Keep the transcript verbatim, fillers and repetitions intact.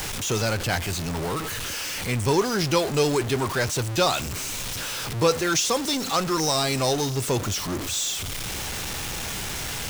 So that attack isn't going to work. And voters don't know what Democrats have done. But there's something underlying all of the focus groups.